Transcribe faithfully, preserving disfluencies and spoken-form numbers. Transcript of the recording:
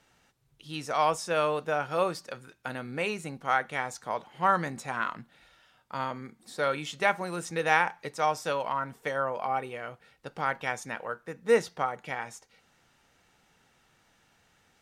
He's also the host of an amazing podcast called Harmontown. Um, so you should definitely listen to that. It's also on Feral Audio, the podcast network that this podcast